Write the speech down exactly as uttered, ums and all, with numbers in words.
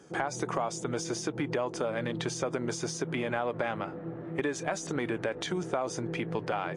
passed across the Mississippi Delta and into southern Mississippi and Alabama. It is estimated that two thousand people died.